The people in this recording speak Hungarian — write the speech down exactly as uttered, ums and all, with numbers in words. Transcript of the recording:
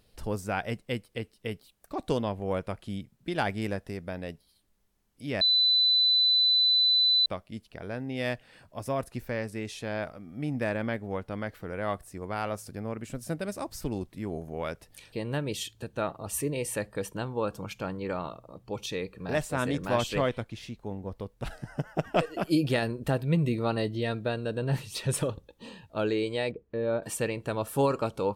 hozzá. Egy, egy, egy, egy katona volt, aki világ életében egy ilyen így kell lennie, az arckifejezése, mindenre megvolt a megfelelő reakció, válasz, hogy a Norbi is mondta, szerintem ez abszolút jó volt. Én nem is, tehát a, a színészek közt nem volt most annyira pocsék, mert leszámítva a csajt, aki sikongott ott. Igen, tehát mindig van egy ilyen benne, de nem is ez a, a lényeg. Szerintem a forgatók